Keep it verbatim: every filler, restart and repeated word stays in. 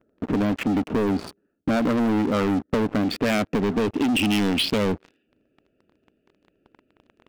production, because not only are we both on staff, but we're both engineers, so